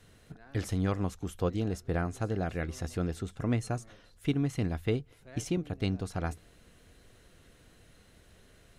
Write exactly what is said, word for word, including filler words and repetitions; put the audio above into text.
El Señor nos custodia en la esperanza de la realización de sus promesas, firmes en la fe y siempre atentos a las